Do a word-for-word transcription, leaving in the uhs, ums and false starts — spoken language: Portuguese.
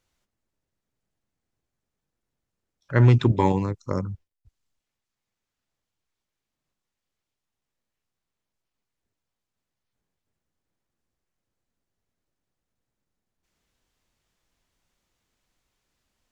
É muito bom, né, cara?